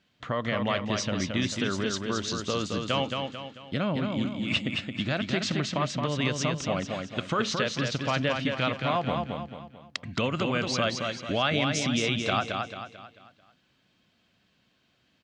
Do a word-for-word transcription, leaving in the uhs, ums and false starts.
program like this and reduce their risk versus those that don't, you know, you, you, you got to take some responsibility at some point. The first step is to find out if you've got a problem. Go to the website, Y M C A dot